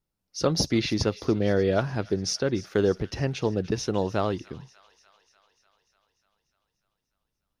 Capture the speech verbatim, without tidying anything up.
Some species of Plumeria have been studied for their potential medicinal value.